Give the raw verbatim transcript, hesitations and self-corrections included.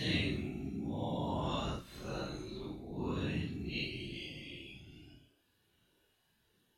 nothing more than winning.